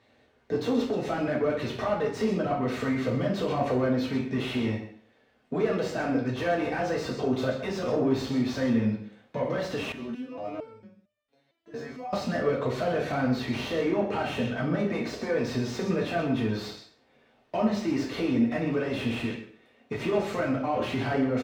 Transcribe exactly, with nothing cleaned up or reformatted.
The Talksport Fan Network is proudly teaming up with Free for Mental Health Awareness Week this year. We understand that the journey as a supporter isn't always smooth sailing, but rest assured you're not alone. There's a vast network of fellow fans who share your passion and may be experiencing similar challenges. Honesty is key in any relationship. If your friend asks you how you are